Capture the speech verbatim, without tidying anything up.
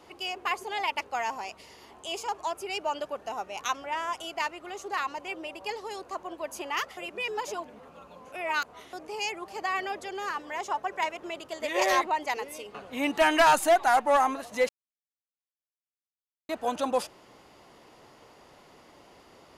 কে personal attack করা হয়, এসব অচিরেই বন্ধ করতে হবে। আমরা এই দাবিগুলো শুধু আমাদের মেডিকেল হয়ে উত্থাপন করছি না, এপ্রিল মাসে মধ্যে রুখে দাঁড়ানোর জন্য আমরা সকল প্রাইভেট মেডিকেলদেরকে আহ্বান জানাচ্ছি। ইন্টার্নরা আছে, তারপর আমাদের যে পঞ্চম বর্ষ